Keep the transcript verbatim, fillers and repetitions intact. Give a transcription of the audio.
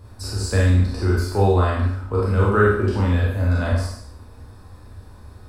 sustained to its full length with no break between it and the next